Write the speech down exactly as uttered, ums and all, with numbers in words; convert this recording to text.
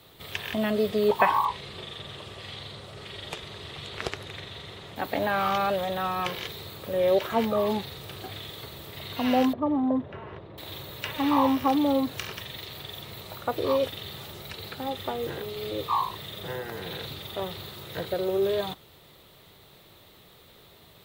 นั่งดีๆปะเอาไปนอนไปนอนเร็วเข้ามุมเข้ามุมเข้ามุมเข้ามุมเข้ามุมเข้าไปอีกเข้าไปอีกอ่าเราจะรู้เรื่อง